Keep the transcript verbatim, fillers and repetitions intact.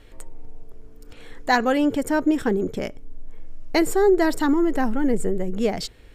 درباره این کتاب می‌خوانیم که انسان در تمام دوران زندگیش